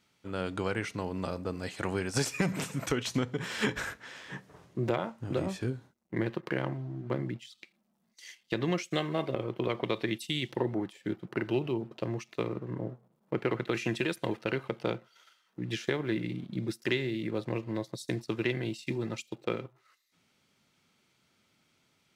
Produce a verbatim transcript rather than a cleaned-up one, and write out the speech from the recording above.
Говоришь, ну, надо нахер вырезать. Точно. Да, да. Это прям бомбически. Я думаю, что нам надо туда куда-то идти и пробовать всю эту приблуду, потому что, ну, во-первых, это очень интересно, а во-вторых, это дешевле и быстрее, и, возможно, у нас останется время и силы на что-то